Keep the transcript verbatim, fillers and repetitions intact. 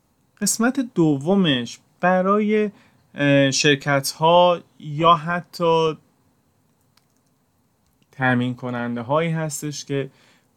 قسمت دومش برای شرکت‌ها یا حتی تامین کننده هایی هستش که